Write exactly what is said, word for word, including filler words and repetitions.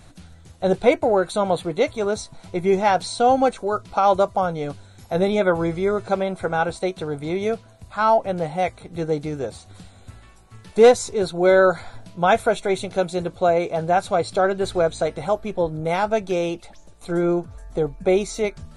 And the paperwork's almost ridiculous. If you have so much work piled up on you, and then you have a reviewer come in from out of state to review you, how in the heck do they do this? This is where my frustration comes into play, and that's why I started this website, to help people navigate through their basic